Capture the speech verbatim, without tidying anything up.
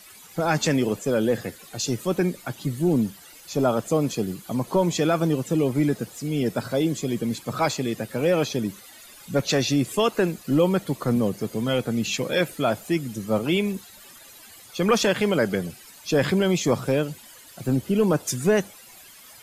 ועד שאני רוצה ללכת. השאיפות הן הכיוון של הרצון שלי, המקום שאליו אני רוצה להוביל את עצמי, את החיים שלי, את המשפחה שלי, את הקריירה שלי. וכשהשאיפות הן לא מתוקנות, זאת אומרת, אני שואף להשיג דברים שהם לא שייכים אליי באמת, שייכים למישהו אחר, אז אני כאילו מתווה